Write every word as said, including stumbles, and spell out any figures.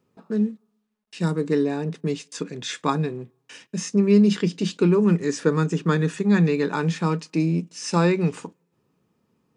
Atmen. Ich habe gelernt, mich zu entspannen, was mir nicht richtig gelungen ist. Wenn man sich meine Fingernägel anschaut, die zeigen v